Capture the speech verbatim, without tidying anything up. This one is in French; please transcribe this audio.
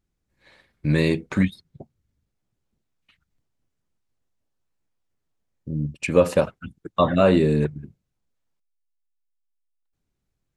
Mais plus tu vas faire plus de travail, euh,